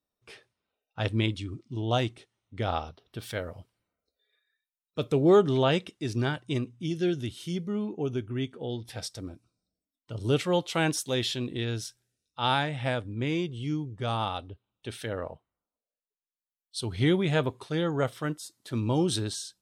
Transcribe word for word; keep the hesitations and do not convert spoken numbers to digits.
I've made you like God to Pharaoh. But the word like is not in either the Hebrew or the Greek Old Testament. The literal translation is, I have made you God to Pharaoh. So here we have a clear reference to Moses